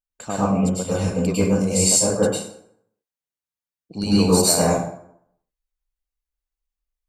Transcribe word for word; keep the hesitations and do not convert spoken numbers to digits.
companies, but they have been given a separate legal status